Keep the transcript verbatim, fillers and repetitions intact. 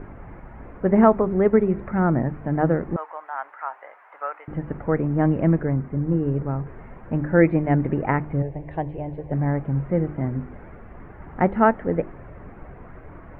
With the help of Liberty's Promise, another local nonprofit devoted to supporting young immigrants in need while encouraging them to be active and conscientious American citizens, I talked with